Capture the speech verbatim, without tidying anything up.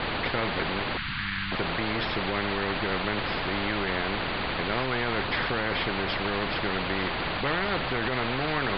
Covenant, the beast, the one world government, the U N, and all the other trash in this world is going to be burnt up. They're going to mourn them.